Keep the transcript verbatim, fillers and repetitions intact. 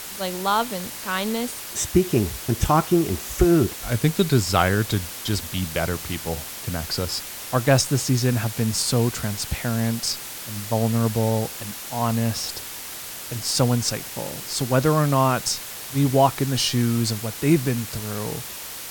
like love and kindness. Speaking and talking and food. I think the desire to just be better people connects us. Our guests this season have been so transparent and vulnerable and honest and so insightful. So whether or not we walk in the shoes of what they've been through,